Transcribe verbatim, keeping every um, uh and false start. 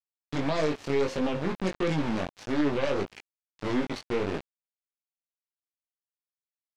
і мають своє самобутнє коріння, свою велич, свою історію.